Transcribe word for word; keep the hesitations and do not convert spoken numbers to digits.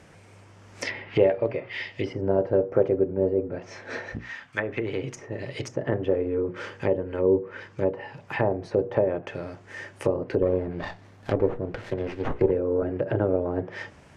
Yeah, okay, this is not uh, pretty good music, but maybe it's uh, it's the enjoy you, I don't know, but I am so tired uh, for today, and I just want to finish this video and another one